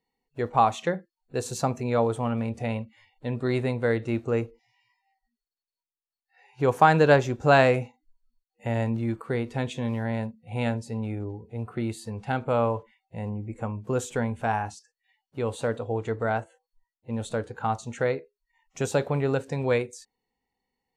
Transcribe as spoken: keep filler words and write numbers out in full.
your posture. This is something you always want to maintain in breathing very deeply. You'll find that as you play and you create tension in your hands and you increase in tempo and you become blistering fast, you'll start to hold your breath and you'll start to concentrate. Just like when you're lifting weights,